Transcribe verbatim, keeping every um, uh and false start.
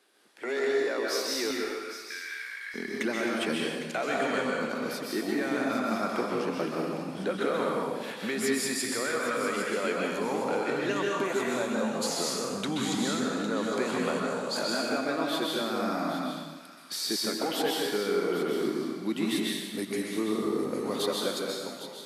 Puis il y a aussi euh, Clara Luciani. Ah oui, quand même. Eh bien, un rapport dont j'ai pas le nom. D'accord. Mais c'est quand même hyper émouvant. L'impermanence. D'où vient l'impermanence? L'impermanence, c'est un, c'est un concept euh, bouddhiste, mais qui peut avoir sa place.